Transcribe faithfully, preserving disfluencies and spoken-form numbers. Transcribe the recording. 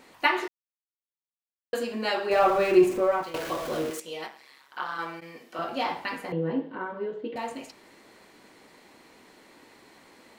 Thank you. Even though we are really sporadic uploaders here. Um, but yeah, thanks anyway. Um, we will see you guys next time.